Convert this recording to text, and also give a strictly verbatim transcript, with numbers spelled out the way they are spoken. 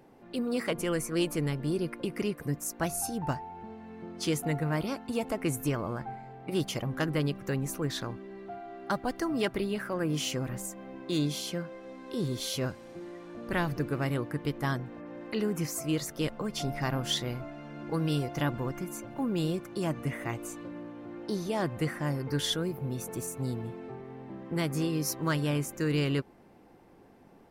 И мне хотелось выйти на берег и крикнуть «Спасибо!». Честно говоря, я так и сделала, вечером, когда никто не слышал. А потом я приехала еще раз, и еще, и еще. Правду говорил капитан, люди в Свирске очень хорошие, умеют работать, умеют и отдыхать. И я отдыхаю душой вместе с ними. Надеюсь, моя история любви